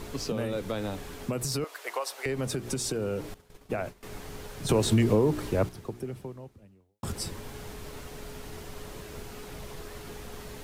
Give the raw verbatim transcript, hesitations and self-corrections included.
Of zo, nee. bijna. Maar het is ook, ik was op een gegeven moment zo tussen, uh, ja, zoals nu ook. Je hebt de koptelefoon op en je hoort